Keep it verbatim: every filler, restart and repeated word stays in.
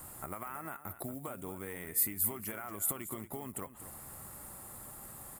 a La Habana, a Cuba, dove si svolgerà lo storico incontro